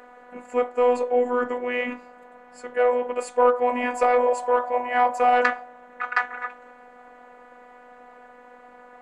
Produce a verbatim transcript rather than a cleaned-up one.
and flip those over the wing. So we've got a little bit of sparkle on the inside, a little sparkle on the outside.